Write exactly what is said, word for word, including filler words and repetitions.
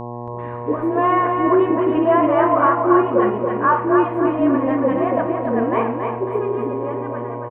उसमें पूरी प्रक्रिया है वो आपको ही करनी है, आपको इसके लिए मेहनत करनी है, तभी तो करना है।